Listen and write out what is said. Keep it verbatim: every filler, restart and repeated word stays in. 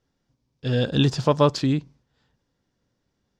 اللي تفضلت فيه